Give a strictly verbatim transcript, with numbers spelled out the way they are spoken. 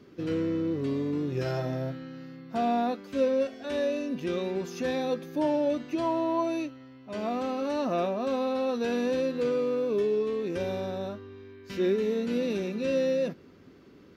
Hallelujah. Hark the angels shout for joy. Hallelujah. Singing